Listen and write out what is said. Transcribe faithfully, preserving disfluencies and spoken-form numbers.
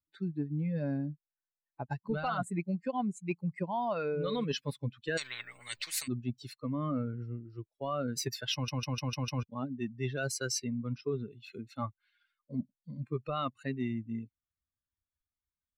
tous devenus euh, ah, pas copains, bah, hein, c'est des concurrents, mais c'est des concurrents. Euh... Non, non, mais je pense qu'en tout cas, le, le, on a tous un objectif commun, euh, je, je crois, euh, c'est de faire changer, changer, changer, changer, changer. Ouais, d- déjà, ça, c'est une bonne chose. Il faut, enfin, on, on peut pas après des, des